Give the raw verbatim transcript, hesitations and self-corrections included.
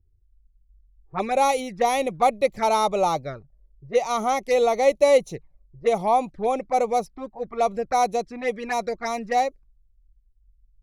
हमरा ई जानि बड्ड खराब लागल जे अहाँकेँ लगैत अछि जे हम फोन पर वस्तुक उपलब्धता जँचने बिना दोकान जायब।